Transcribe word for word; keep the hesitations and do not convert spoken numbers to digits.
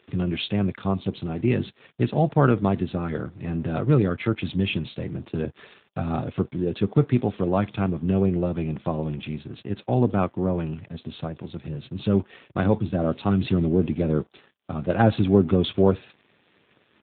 can understand the concepts and ideas. It's all part of my desire and uh, really our church's mission statement to uh, for to equip people for a lifetime of knowing, loving, and following Jesus. It's all about growing as disciples of His. And so my hope is that our times here in the Word together, uh, that as His Word goes forth,